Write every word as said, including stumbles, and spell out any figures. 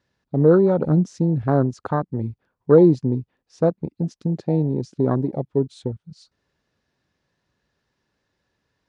A myriad unseen hands caught me, raised me, set me instantaneously on the upward surface.